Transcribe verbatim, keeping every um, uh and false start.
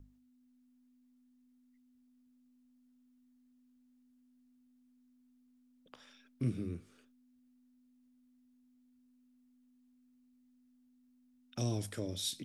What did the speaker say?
Hmm. Oh, of course.